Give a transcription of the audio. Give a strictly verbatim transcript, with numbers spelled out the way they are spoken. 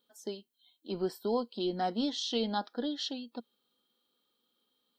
и высокие, нависшие над крышей тополи.